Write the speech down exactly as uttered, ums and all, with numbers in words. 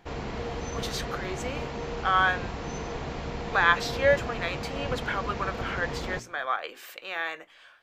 which is crazy. Um, last year, twenty nineteen, was probably one of the hardest years of my life, and